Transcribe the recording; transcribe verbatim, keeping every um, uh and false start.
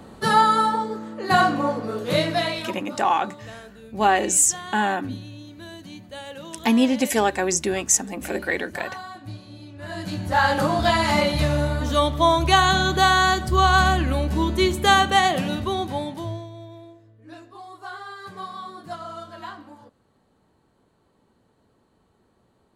Getting a dog was, um, I needed to feel like I was doing something for the greater good.